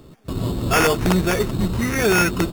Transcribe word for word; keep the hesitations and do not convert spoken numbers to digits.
Alors, tu nous as expliqué euh, que